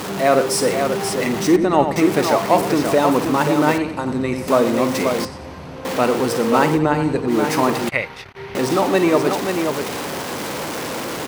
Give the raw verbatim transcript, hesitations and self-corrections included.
out at sea, out at sea. And juvenile kingfish are often found with mahi-mahi underneath floating objects. But it was the mahi-mahi that we were trying to catch. There's not many of it.